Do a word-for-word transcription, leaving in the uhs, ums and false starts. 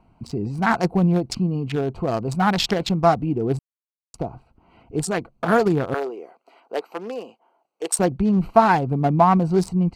It's not like when you're a teenager or twelve. It's not a Stretch and Bobbito. It's stuff. It's like earlier, earlier. Like for me, it's like being five and my mom is listening